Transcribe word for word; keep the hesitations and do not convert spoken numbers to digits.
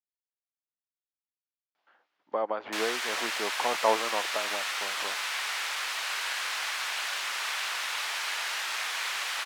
But I must be very careful. It will cost thousands of time.